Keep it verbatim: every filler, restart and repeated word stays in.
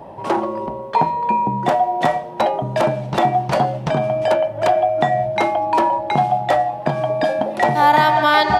Haraman